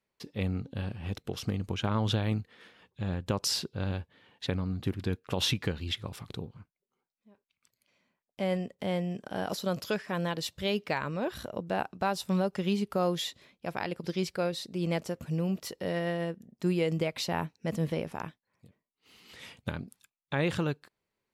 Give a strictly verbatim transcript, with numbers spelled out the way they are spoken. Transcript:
en uh, het postmenopausaal zijn. Uh, dat uh, zijn dan natuurlijk de klassieke risicofactoren. Ja. En, en uh, als we dan teruggaan naar de spreekkamer, op ba- basis van welke risico's, ja, of eigenlijk op de risico's die je net hebt genoemd, uh, doe je een DEXA met een V F A? Ja. Nou, eigenlijk